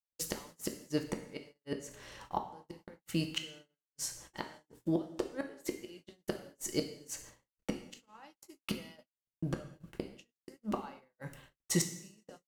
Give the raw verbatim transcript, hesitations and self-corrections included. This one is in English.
downstairs if there is, all the different features. And what the real estate agent does is they try to get the interested buyer to see the